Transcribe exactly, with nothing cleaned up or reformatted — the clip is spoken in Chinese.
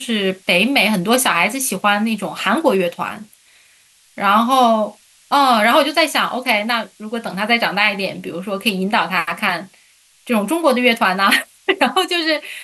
是北美很多小孩子喜欢那种韩国乐团，然后，嗯，然后我就在想，OK，那如果等他再长大一点，比如说可以引导他看这种中国的乐团呐、然后就是